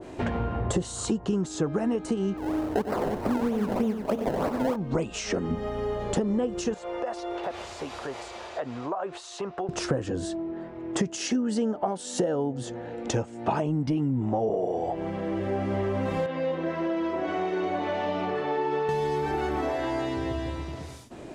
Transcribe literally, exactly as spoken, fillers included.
to seeking serenity or exploration, to nature's best-kept secrets and life's simple treasures, to choosing ourselves, to finding more.